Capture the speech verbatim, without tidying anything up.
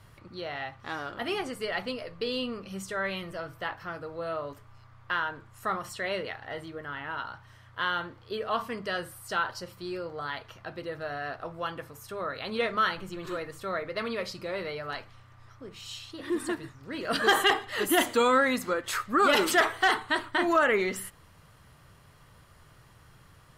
Yeah. Um, I think that's just it. I think being historians of that part of the world um, from Australia, as you and I are, um, it often does start to feel like a bit of a, a wonderful story. And you don't mind because you enjoy the story. But then when you actually go there, you're like, holy shit, this stuff is real. the the yeah. stories were true. Yeah, sure. What are you